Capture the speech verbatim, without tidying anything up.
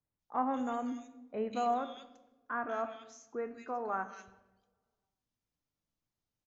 ohonom ei fod aros gwyrdd golau.